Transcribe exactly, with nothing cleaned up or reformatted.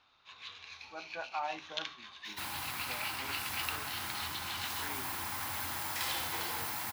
What the eye doesn't see, the earth breathes.